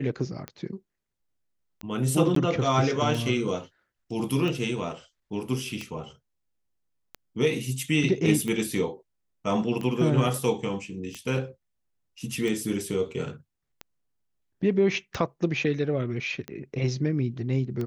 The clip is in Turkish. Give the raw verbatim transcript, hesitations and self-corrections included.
plakası artıyor. Manisa'nın Burdur da galiba şeyi var. var. Burdur'un şeyi var. Burdur şiş var. Ve hiçbir esprisi el... yok. Ben Burdur'da evet. üniversite okuyorum şimdi işte. Hiçbir esprisi yok yani. Bir böyle tatlı bir şeyleri var, böyle şey, ezme miydi neydi, böyle